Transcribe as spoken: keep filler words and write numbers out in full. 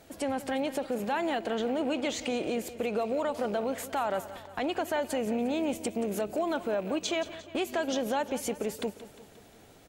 На страницах издания отражены выдержки из приговоров родовых старост. Они касаются изменений степных законов и обычаев. Есть также записи преступлений.